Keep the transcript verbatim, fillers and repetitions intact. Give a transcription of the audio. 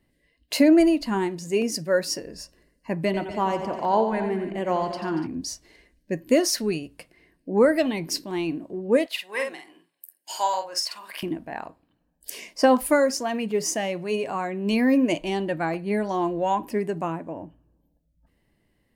Too many times these verses have been applied to all women at all times. But this week, we're going to explain which women Paul was talking about. So first, let me just say we are nearing the end of our year-long walk through the Bible.